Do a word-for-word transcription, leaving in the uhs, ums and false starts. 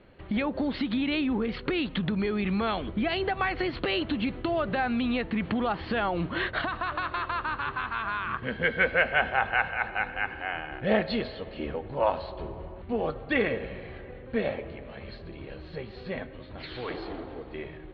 E eu conseguirei o respeito do meu irmão. E ainda mais respeito de toda a minha tripulação. É disso que eu gosto. Poder. Pegue maestria seiscentos na foice do poder.